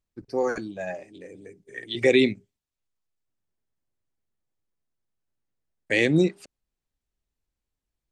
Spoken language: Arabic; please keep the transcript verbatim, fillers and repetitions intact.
بتوع ال- ال- ال- الجريمه. فاهمني؟